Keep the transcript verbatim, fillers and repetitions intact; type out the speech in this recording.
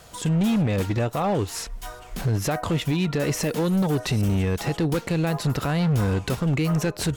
So nie mehr wieder raus. Sag ruhig wieder, ich sei unroutiniert, hätte Wackelines und Reime, doch im Gegensatz zu